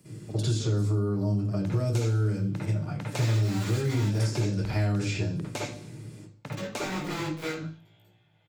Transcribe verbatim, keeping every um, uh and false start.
altar server along with my brother and you know my family, very invested in the parish and